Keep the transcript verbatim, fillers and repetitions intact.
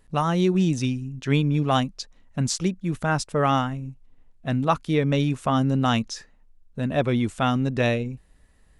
Lie you easy, dream you light, and sleep you fast for aye, and luckier may you find the night than ever you found the day.